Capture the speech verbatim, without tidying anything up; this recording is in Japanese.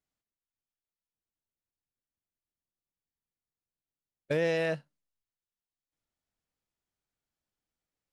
え